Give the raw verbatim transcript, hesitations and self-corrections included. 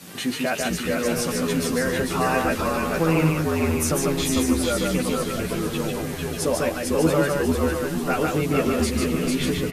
She's got some some American Pie, like playing someone she's uh, so I those are that was maybe a miscommunication.